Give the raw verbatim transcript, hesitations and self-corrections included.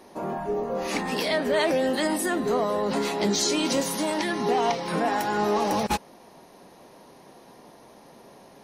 Yeah, they're invincible, and she just in the background.